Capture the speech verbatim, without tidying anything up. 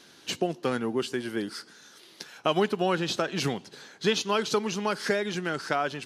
espontâneo, eu gostei de ver isso. É muito bom a gente estar junto. Gente, nós estamos numa série de mensagens